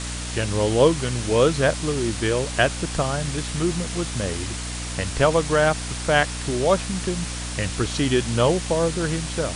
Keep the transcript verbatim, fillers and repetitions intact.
General Logan was at Louisville at the time this movement was made, and telegraphed the fact to Washington and proceeded no farther himself.